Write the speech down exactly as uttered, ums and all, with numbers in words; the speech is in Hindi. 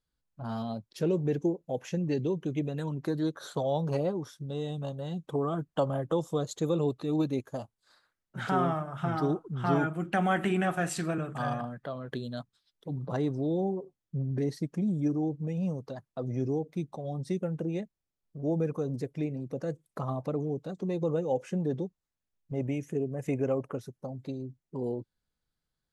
हाँ चलो मेरे को ऑप्शन दे दो, क्योंकि मैंने उनके जो एक सॉन्ग है उसमें मैंने थोड़ा टमाटो फेस्टिवल होते हुए देखा है। जो हाँ जो हाँ जो हाँ, वो टमाटीना फेस्टिवल होता है। हाँ टमाटीना। तो भाई वो बेसिकली यूरोप में ही होता है। अब यूरोप की कौन सी कंट्री है वो मेरे को एग्जैक्टली नहीं पता कहाँ पर वो होता है। तो मैं एक बार भाई ऑप्शन दे दो, मे बी फिर मैं फिगर आउट कर सकता हूँ कि वो